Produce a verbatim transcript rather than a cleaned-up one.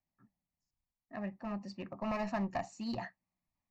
A ver, ¿cómo te explico? Como de fantasía.